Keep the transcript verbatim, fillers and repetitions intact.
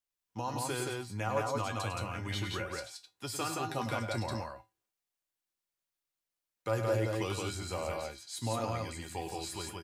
Mom says now it's nighttime and we should rest. The sun will come back tomorrow. Bebe closes his eyes, smiling as he falls asleep.